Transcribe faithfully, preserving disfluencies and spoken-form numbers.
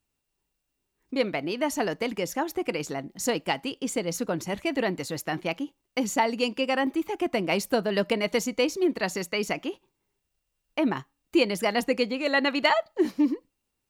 Bienvenidas al Hotel Guest House de Graceland. Soy Katy y seré su conserje durante su estancia aquí. Es alguien que garantiza que tengáis todo lo que necesitéis mientras estéis aquí. Emma, ¿tienes ganas de que llegue la Navidad?